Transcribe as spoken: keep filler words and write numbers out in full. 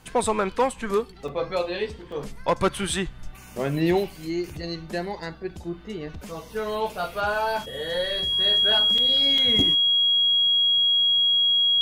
Je pense en même temps si tu veux. T'as pas peur des risques ou quoi? Oh, pas de soucis. Un néon qui est bien évidemment un peu de côté. Hein. Attention, ça part. Et c'est parti.